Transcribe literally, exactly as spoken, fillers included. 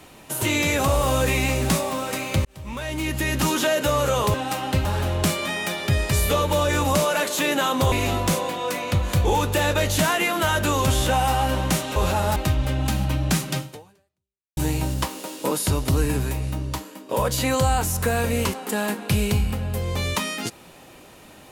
Мені ти дуже дорога, з тобою в горах чи на морі, у тебе чарівна душа, особливий, очі ласкаві такі.